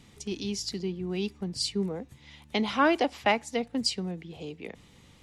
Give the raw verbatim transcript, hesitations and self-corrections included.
is to the U A E consumer and how it affects their consumer behavior.